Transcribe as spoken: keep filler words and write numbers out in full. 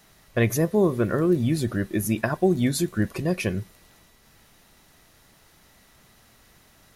An example of an early user group is the Apple User Group Connection.